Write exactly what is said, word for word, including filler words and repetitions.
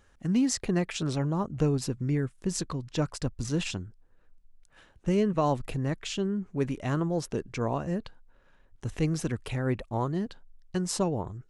And these connections are not those of mere physical juxtaposition. They involve connection with the animals that draw it, the things that are carried on it, and so on.